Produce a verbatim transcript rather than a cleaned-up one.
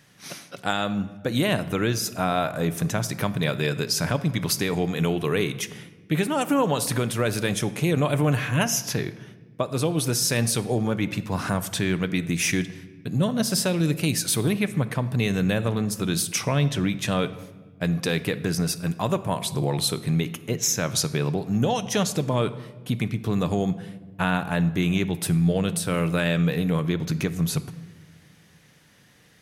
Um, but yeah, there is uh, a fantastic company out there that's helping people stay at home in older age, because not everyone wants to go into residential care. Not everyone has to. But there's always this sense of, oh, maybe people have to, or maybe they should, but not necessarily the case. So we're going to hear from a company in the Netherlands that is trying to reach out and uh, get business in other parts of the world so it can make its service available, not just about keeping people in the home uh, and being able to monitor them, you know, be able to give them support.